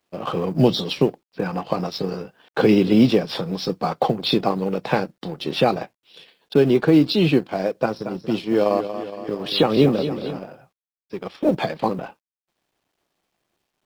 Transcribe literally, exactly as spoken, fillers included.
呃和木质素，这样的话呢是可以理解成是把空气当中的碳补给下来。所以你可以继续排，但是你必须要有相应的这个这个负排放的